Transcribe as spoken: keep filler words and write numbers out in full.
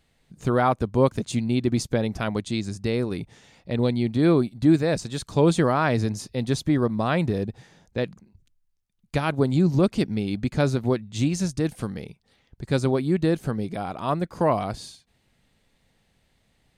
throughout the book that you need to be spending time with Jesus daily. And when you do, do this, so just close your eyes and and just be reminded that, God, when you look at me because of what Jesus did for me, because of what you did for me, God, on the cross,